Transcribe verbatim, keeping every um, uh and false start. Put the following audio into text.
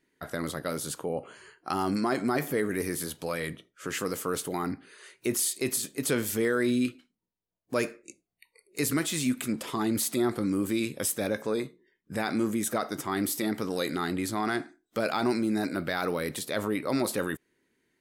back then was like, oh, this is cool. Um, my, my favorite of his is Blade, for sure. The first one. It's, it's, it's a very, like, as much as you can timestamp a movie aesthetically, that movie's got the timestamp of the late nineties on it. But I don't mean that in a bad way. Just every, almost every